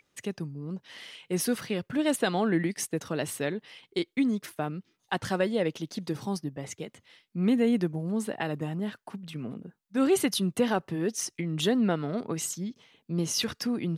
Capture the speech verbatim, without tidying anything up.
casquettes au monde et s'offrir plus récemment le luxe d'être la seule et unique femme à travailler avec l'équipe de France de basket, médaillée de bronze à la dernière Coupe du Monde. Doris est une thérapeute, une jeune maman aussi, mais surtout une